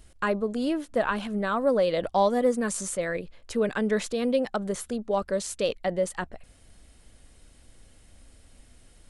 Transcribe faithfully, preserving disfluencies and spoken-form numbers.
I believe that I have now related all that is necessary to an understanding of the sleepwalker's state at this epoch.